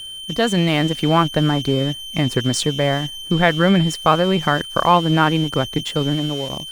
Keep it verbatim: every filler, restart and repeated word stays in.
"A dozen Nans if you want them, my dear," answered Mister Bear, who had room in his fatherly heart for all the naughty, neglected children in the world.